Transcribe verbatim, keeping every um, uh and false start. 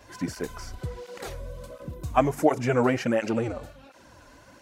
sixty-six. I'm a fourth generation Angelino.